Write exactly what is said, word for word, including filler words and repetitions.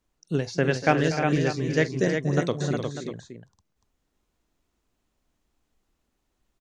Les seves cames i les injecten una toxina.